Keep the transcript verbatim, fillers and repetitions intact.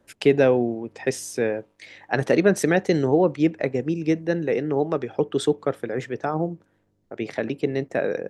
في كده وتحس. انا تقريبا سمعت ان هو بيبقى جميل جدا لان هم بيحطوا سكر في العيش بتاعهم، فبيخليك ان انت